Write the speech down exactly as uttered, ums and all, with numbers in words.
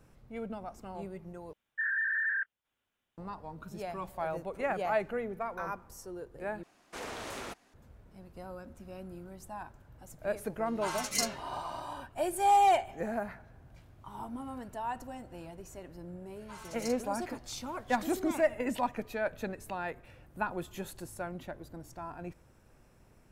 You would know that's not. You would know on that one because it's yeah, profile, the, but yeah, yeah, I agree with that one. Absolutely. Yeah. Here we go, empty venue. Where's that? That's a it's the Grand Ole Opry. Is it? Yeah. Oh, my mum and dad went there. They said it was amazing. It is it like, like a, a church. Yeah, I was just going to say it is like a church, and it's like that was just as sound check was going to start, and he